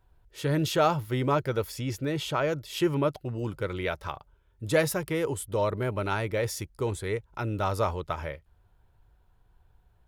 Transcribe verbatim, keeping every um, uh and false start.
شہنشاہ ویما کدفسیس نے شاید شیو مت قبول کر لیا تھا، جیسا کہ اس دور میں بنائے گئے سکوں سے اندازہ ہوتا ہے۔